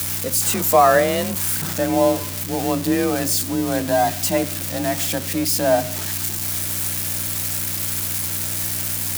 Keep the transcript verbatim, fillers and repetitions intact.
it's too far in, then we'll, what we'll do is we would uh, tape an extra piece of